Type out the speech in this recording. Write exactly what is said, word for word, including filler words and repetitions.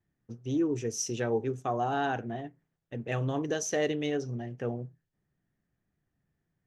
viu, já, se já ouviu falar, né? É, é o nome da série mesmo, né? Então,